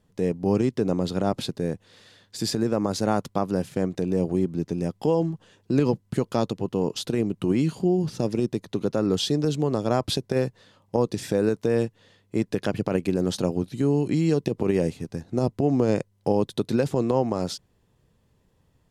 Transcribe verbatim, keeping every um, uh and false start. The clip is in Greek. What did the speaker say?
μπορείτε να μας γράψετε στη σελίδα μας rat pavla f m τελεία weebly τελεία com. Λίγο πιο κάτω από το stream του ήχου θα βρείτε και τον κατάλληλο σύνδεσμο να γράψετε ό,τι θέλετε, είτε κάποια παραγγελία ενός τραγουδιού ή ό,τι απορία έχετε. Να πούμε ότι το τηλέφωνο μας